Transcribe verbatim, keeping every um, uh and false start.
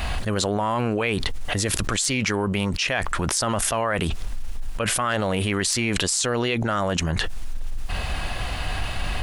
There was a long wait, as if the procedure were being checked with some authority, but finally he received a surly acknowledgement.